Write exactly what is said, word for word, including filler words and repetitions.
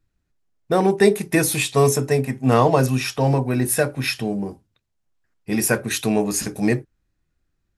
Não, não tem que ter sustância, tem que. Não, mas o estômago ele se acostuma. Ele se acostuma a você comer.